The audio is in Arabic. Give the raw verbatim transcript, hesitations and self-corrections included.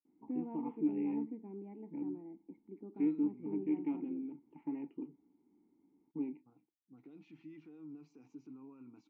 هتطلع Nuevamente أحلى tendremos أيام. que cambiar las يلا cámaras, explicó يلا الواحد يرجع Maximilian Hardy. للامتحانات وال- والواجب. ما كانش فيه فاهم نفس احساس اللي هو المسؤوليه